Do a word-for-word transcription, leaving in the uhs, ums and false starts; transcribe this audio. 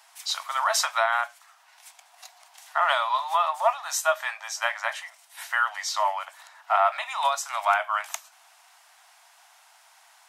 So for the rest of that, I don't know, a lot of the stuff in this deck is actually fairly solid. Uh, maybe Lost in the Labyrinth